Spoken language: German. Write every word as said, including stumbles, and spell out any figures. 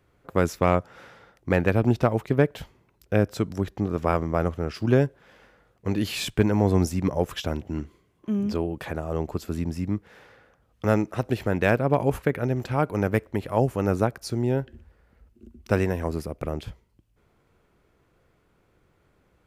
weil es war, mein Dad hat mich da aufgeweckt, äh, zu, wo ich da war, war noch in der Schule und ich bin immer so um sieben aufgestanden, mhm. so, keine Ahnung, kurz vor sieben, sieben. Und dann hat mich mein Dad aber aufgeweckt an dem Tag und er weckt mich auf und er sagt zu mir, Darlene, dein Haus ist abbrannt.